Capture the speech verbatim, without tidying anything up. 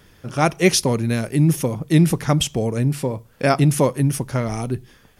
ret ekstraordinær inden for, inden for kampsport og inden for, ja. inden for, inden for karate.